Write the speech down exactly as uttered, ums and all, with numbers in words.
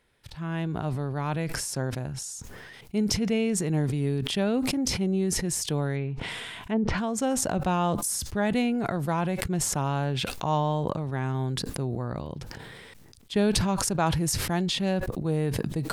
Time of erotic service. In today's interview, Joe continues his story and tells us about spreading erotic massage all around the world. Joe talks about his friendship with the